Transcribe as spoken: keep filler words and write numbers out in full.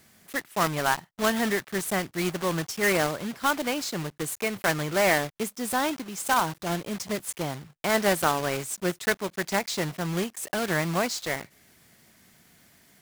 Comfort Formula, one hundred percent breathable material in combination with the skin-friendly layer, is designed to be soft on intimate skin. And as always, with triple protection from leaks, odor, and moisture.